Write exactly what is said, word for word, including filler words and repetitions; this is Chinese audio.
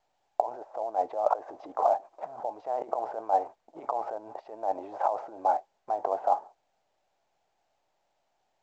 光是收奶就要二十几块。嗯、我们现在一公升买一公升鲜奶，你去超市买卖多少？